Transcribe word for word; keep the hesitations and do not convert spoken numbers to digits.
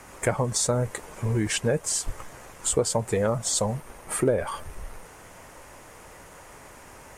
quarante-cinq rue Schnetz, soixante et un, cent, Flers